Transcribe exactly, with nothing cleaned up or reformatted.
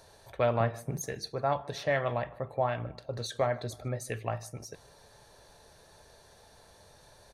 Software licenses without the share-alike requirement are described as permissive licenses.